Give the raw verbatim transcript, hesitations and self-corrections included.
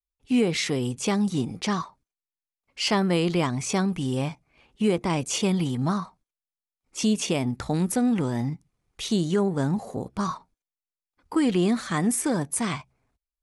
月水将隐照。山尾两相别，月带千里貌。机遣同增轮，辟幽闻虎豹。桂林寒色在，